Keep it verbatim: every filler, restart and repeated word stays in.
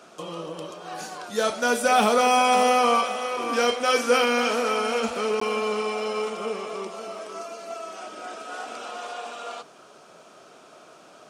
يا ابن زهراء يا ابن زهراء